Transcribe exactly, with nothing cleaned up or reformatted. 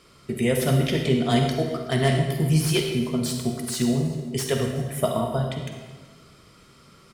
Gewehr vermittelt den Eindruck einer improvisierten Konstruktion, ist aber gut verarbeitet.